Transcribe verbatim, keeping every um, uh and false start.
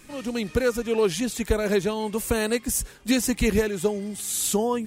De uma empresa de logística na região do Fênix, disse que realizou um sonho